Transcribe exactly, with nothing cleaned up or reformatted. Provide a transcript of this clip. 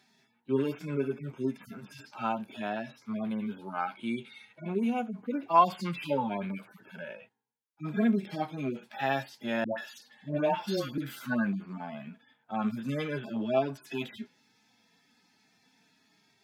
You're listening to the Complete Sentences Podcast. My name is Rocky, and we have a pretty awesome show lined up for today. I'm going to be talking with past guests, and also a good friend of mine. Um, his name is Wild Stitch.